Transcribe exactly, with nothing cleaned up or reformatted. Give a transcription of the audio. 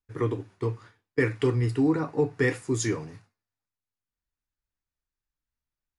prodotto per tornitura o per fusione.